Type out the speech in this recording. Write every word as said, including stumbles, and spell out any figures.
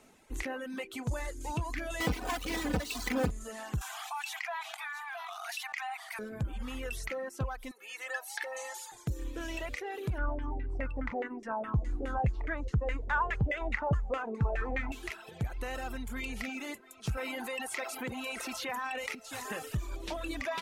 Tell him make you wet, ooh girl, it's like you let you sweat now. Watch your back, girl, watch your back, girl. Meet me upstairs so I can beat it upstairs. Leave that teddy on, take them panties off. Like drinks, stay out, can't help but wait. Got that oven preheated, Trey invented sex, but he ain't teach you how to eat you. On your back,